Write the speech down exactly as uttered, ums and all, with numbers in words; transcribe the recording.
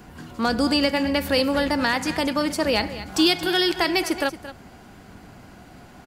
മധു നീലകണ്ഠന്റെ ഫ്രെയിമുകളുടെ magic അനുഭവിച്ചറിയാൻ തിയേറ്ററുകളിൽ തന്നെ ചിത്രം